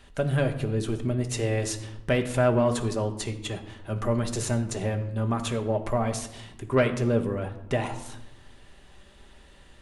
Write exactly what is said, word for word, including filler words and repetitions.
Then Hercules, with many tears, bade farewell to his old teacher, and promised to send to him, no matter at what price, the great deliverer, Death.